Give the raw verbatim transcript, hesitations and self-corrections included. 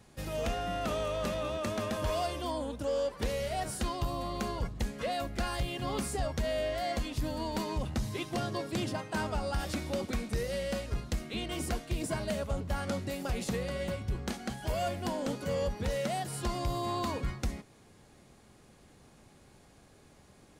Foi num tropeço, eu caí no seu beijo, e quando vi já tava lá de corpo inteiro, e nem se eu quis a levantar não tem mais jeito. Foi num tropeço.